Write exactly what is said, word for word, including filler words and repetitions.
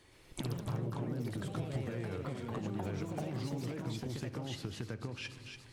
Parlons quand même de ce qu'on pourrait, euh, comment dirais-je, engendrer comme conséquence cet accord